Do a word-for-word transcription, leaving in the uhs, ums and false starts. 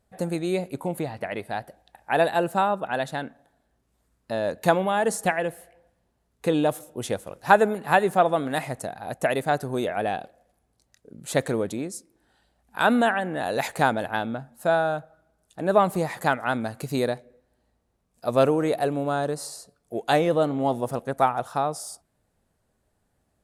التنفيذية يكون فيها تعريفات على الألفاظ علشان كممارس تعرف كل لفظ وش يفرق. هذا من هذه فرضا من ناحية التعريفات وهي على بشكل وجيز. أما عن الأحكام العامة فالنظام فيه أحكام عامة كثيرة، ضروري الممارس وأيضا موظف القطاع الخاص